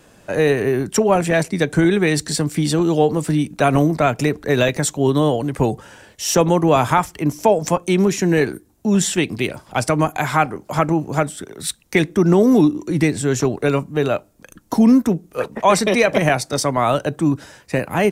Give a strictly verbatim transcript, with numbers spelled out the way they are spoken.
øh, tooghalvfjerds liter kølevæske, som fiser ud i rummet, fordi der er nogen, der har glemt eller ikke har skruet noget ordentligt på, så må du have haft en form for emotionel udsving der. Altså, der må, har, du, har, du, har skældt du nogen ud i den situation, eller, eller kunne du også der beherske dig så meget, at du sagde, ej,